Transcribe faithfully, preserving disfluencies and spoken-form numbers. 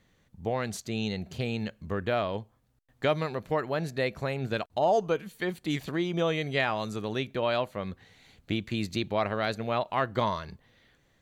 Borenstein and Kane Bordeaux. Government report Wednesday claims that all but fifty-three million gallons of the leaked oil from B P's Deepwater Horizon well are gone.